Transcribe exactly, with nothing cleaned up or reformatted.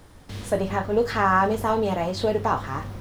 สวัสดีค่ะคุณลูกค้าไม่ทราบมีอะไรช่วยหรือเปล่าคะ